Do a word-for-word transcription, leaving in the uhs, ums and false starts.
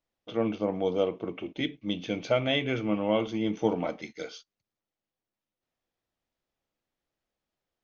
Patrons del model prototip mitjançant eines manuals i informàtiques.